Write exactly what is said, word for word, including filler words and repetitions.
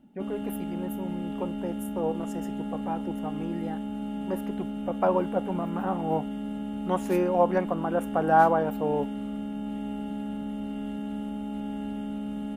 Yo creo que si tienes un contexto, no sé, si tu papá, tu familia, ves que tu papá golpea a tu mamá o no sé, o hablan con malas palabras o